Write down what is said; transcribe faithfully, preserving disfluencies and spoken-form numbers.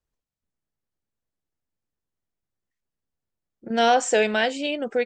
Nossa, eu imagino,